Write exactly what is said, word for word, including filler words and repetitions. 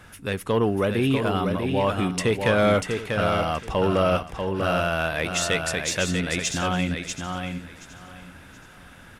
They've got already, They've got already um, Wahoo um, Ticker, Ticker uh, Polar, uh, Polar, uh, H six, H seven, H nine.